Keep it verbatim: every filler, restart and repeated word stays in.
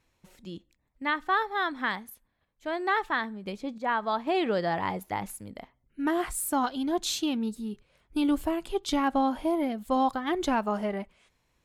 نفهم هم هست، چون نفهمیده چه جواهری رو داره از دست میده. مهسا اینا چیه میگی؟ نیلوفر که جواهره، واقعا جواهره.